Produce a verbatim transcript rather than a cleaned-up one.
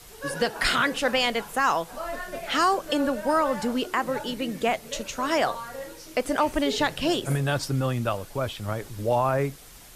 the contraband itself, how in the world do we ever even get to trial? It's an open and shut case. I mean, that's the million dollar question, right? Why